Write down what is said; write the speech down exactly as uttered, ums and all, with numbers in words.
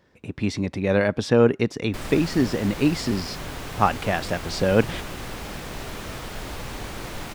a Piecing It Together episode. It's a Faces and Aces podcast episode.